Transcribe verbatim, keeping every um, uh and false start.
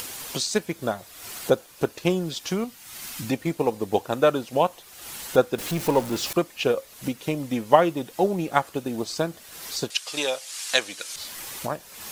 specific now that pertains to the people of the book, and that is what? That the people of the scripture became divided only after they were sent such clear evidence, right?